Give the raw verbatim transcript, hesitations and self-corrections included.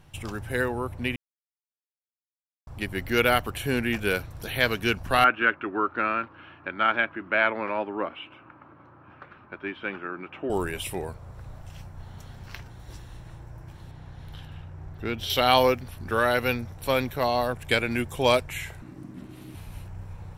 repair work needed. Give you a good opportunity to, to have a good project to work on and not have to be battling all the rust that these things are notorious for. Good, solid, driving, fun car. It's got a new clutch.